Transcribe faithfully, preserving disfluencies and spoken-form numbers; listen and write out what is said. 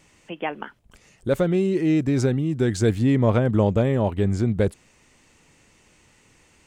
également. La famille et des amis de Xavier Morin-Blondin ont organisé une battue